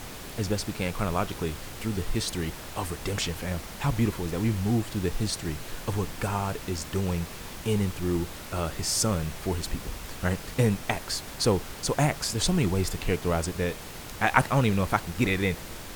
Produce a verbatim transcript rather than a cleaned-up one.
as best we can chronologically through the history of redemption, fam. How beautiful is that? We move through the history of what God is doing in and through uh, his son for his people, right? And Acts. So, so Acts, there's so many ways to characterize it that I, I don't even know if I can get it in